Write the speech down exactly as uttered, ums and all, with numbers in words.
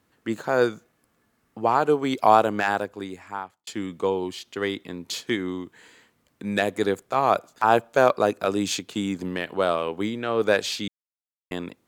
Because why do we automatically have to go straight into negative thoughts? I felt like Alicia Keys meant well. We know that she